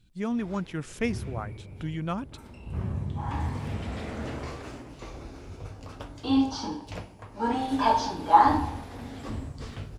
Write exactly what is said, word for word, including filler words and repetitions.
You only want your face white, do you not? 일 층 문이 닫힙니다.